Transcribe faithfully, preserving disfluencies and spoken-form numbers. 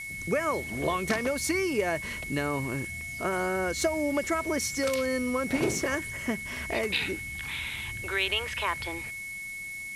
Well, long time no see. Uh, no. Uh, so Metropolis still in one piece, huh? uh, Greetings, Captain.